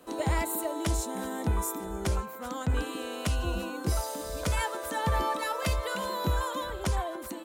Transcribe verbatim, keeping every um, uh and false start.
Best solution is to run from him.